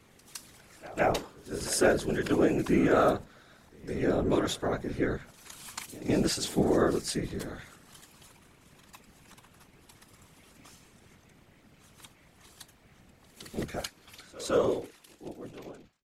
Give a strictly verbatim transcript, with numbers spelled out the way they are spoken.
Now, as it says, when you're doing the, uh, the uh, motor sprocket here, and this is for, let's see here, okay, so what we're doing